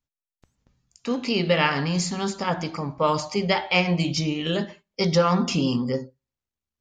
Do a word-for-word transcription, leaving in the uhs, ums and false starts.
Tutti i brani sono stati composti da Andy Gill e John King.